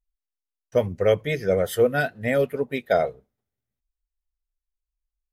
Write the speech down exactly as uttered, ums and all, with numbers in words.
Són propis de la zona neotropical.